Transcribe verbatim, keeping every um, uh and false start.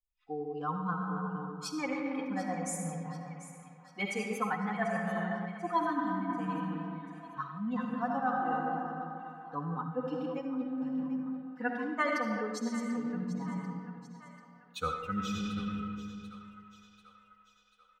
오 영화고 시내를 함께 돌아다녔습니다. 며칠 계속 만나다 보니 호감한 봤는데 마음이 안 가더라고요. 너무 완벽했기 때문일까요? 그렇게 한 달 정도 지났을 겁니다. 자, 경신.